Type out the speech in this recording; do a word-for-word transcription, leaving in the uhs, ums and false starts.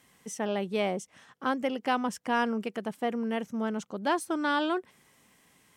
τις αλλαγές, αν τελικά μας κάνουν και καταφέρουμε να έρθουμε ο ένας κοντά στον άλλον.